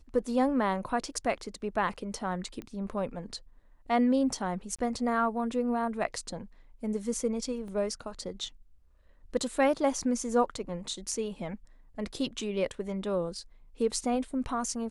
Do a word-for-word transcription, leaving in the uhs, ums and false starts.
but the young man quite expected to be back in time to keep the appointment, and meantime he spent an hour wandering round Rexton in the vicinity of Rose Cottage. But afraid lest Missus Octagon should see him, and keep Juliet within doors, he abstained from passing